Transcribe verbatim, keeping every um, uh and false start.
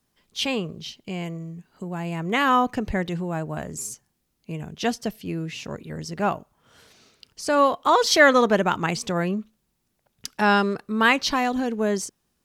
change in who I am now compared to who I was, you know, just a few short years ago. So I'll share a little bit about my story. Um, my childhood was